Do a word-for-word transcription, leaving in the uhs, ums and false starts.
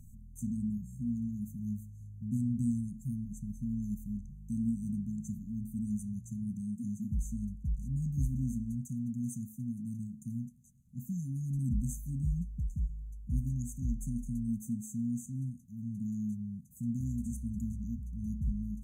So then a whole life of bending accounts, a whole life of deleting a bunch of old videos on my channel that you guys haven't seen. I made these videos a long time ago, so I feel like they don't count. I feel like when I made this video, I think I started taking YouTube seriously, and um, from there I've just been going up and up and up.